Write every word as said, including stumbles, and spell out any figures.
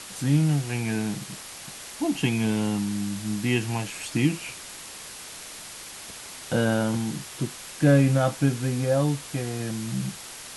Sim, em, pronto, em hum, dias mais festivos. Hum, toquei na A P V L, que é, hum,